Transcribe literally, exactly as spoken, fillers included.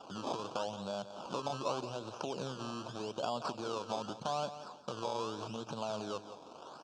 Be sure to follow him there. Roadmonster already has a full interview with Alan Segura of Long DuPont, as well as Nathan Landier.